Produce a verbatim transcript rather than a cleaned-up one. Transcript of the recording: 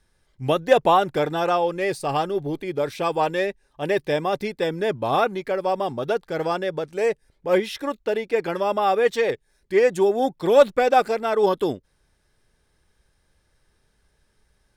મદ્યપાન કરનારાઓને સહાનુભૂતિ દર્શાવવાને અને તેમાંથી તેમને બહાર નીકળવામાં મદદ કરવાને બદલે બહિષ્કૃત તરીકે ગણવામાં આવે છે, તે જોવું ક્રોધ પેદા કરનારું હતું.